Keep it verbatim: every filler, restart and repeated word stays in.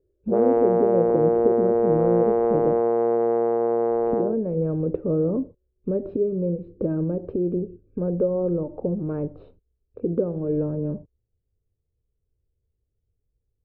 Magi jami kom kit ma kimaro kwede. Fiona Nyamutoro ma tye minista matidi ma doro loka mac ki dongo lonyo.